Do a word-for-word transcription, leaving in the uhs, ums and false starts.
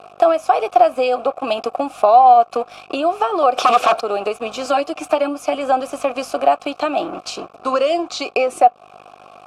Então, é só ele trazer o documento com foto e o valor que ele faturou em dois mil e dezoito que estaremos realizando esse serviço gratuitamente. Durante esse